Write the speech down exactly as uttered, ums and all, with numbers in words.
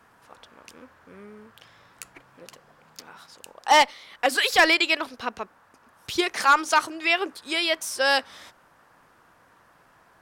Warte mal. Hm, hm. Ach so. Äh, also ich erledige noch ein paar Papierkram-Sachen, während ihr jetzt, äh,